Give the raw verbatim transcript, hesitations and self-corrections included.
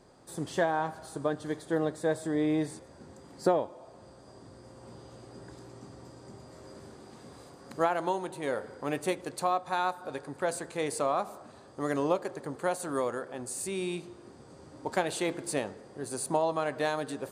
some shafts, a bunch of external accessories. So, we're at a moment here. I'm going to take the top half of the compressor case off, and we're going to look at the compressor rotor and see what kind of shape it's in. There's a small amount of damage at the